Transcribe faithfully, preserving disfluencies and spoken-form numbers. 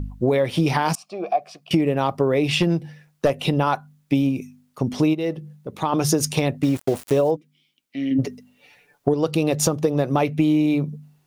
where he has to execute an operation that cannot be completed. The promises can't be fulfilled. And we're looking at something that might be